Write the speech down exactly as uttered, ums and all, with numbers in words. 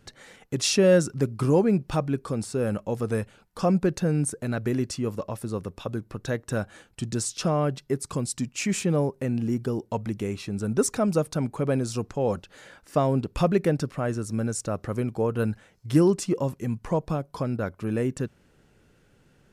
It shares the growing public concern over the competence and ability of the Office of the Public Protector to discharge its constitutional and legal obligations. And this comes after Mkhwebane's report found Public Enterprises Minister Pravin Gordhan guilty of improper conduct related